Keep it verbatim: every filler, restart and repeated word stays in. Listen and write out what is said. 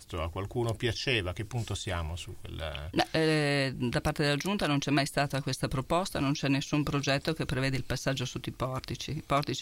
A qualcuno piaceva? A che punto siamo su quella? No, eh, da parte della Giunta non c'è mai stata questa proposta, non c'è nessun progetto che prevede il passaggio sotto i portici. I portici